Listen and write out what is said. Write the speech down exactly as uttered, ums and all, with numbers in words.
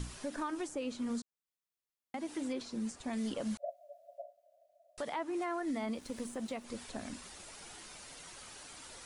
Her conversation was metaphysicians term the ob- but every now and then it took a subjective turn.